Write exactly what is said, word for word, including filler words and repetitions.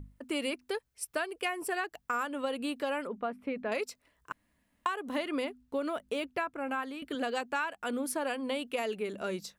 अतिरिक्त स्तन कैंसरक आन वर्गीकरण उपस्थित अछि आ परिवार भरिमे कोनो एकटा प्रणालीक लगातार अनुसरण नहि कयल गेल अछि।